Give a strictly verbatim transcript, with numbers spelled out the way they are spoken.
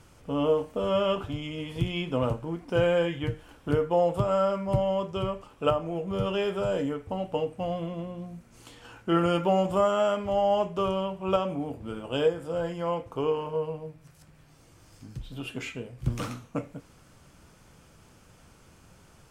Par Parisis dans la bouteille, le bon vin m'endort, l'amour me réveille, pom pom pom. Le bon vin m'endort, l'amour me réveille encore. C'est tout ce que je sais.